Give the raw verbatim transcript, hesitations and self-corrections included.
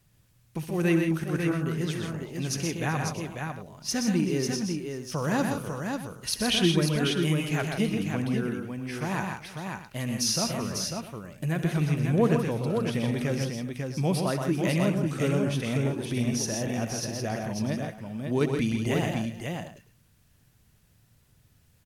before they could return to Israel and escape Babylon. seventy is forever, forever. Especially when you're in captivity, when you're trapped and suffering. And that becomes even more difficult to understand because most likely anyone who could understand what was being said at this exact moment would be dead.